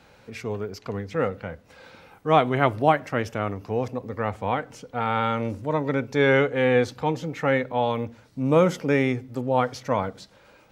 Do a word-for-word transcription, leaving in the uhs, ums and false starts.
Make sure that it's coming through okay. Right, we have white trace down, of course, not the graphite. And what I'm going to do is concentrate on mostly the white stripes.